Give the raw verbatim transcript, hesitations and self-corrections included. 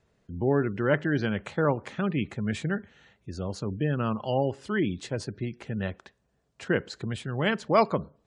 board of directors and a Carroll County commissioner. He's also been on all three Chesapeake Connect trips. Commissioner Wantz, welcome.